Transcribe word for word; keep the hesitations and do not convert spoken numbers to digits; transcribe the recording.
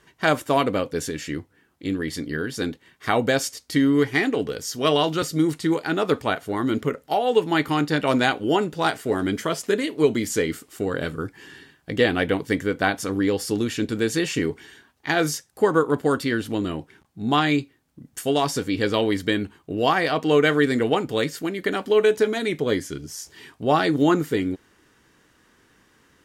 have thought about this issue in recent years and how best to handle this. Well, I'll just move to another platform and put all of my content on that one platform and trust that it will be safe forever. Again, I don't think that that's a real solution to this issue. As Corbett reporters will know, my philosophy has always been, why upload everything to one place when you can upload it to many places? Why one thing?